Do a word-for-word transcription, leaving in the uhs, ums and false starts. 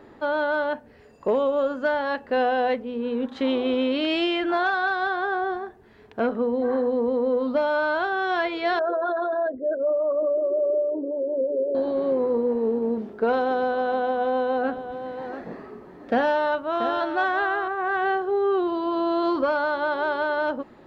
Козака дівчина гула, як голубка, та вона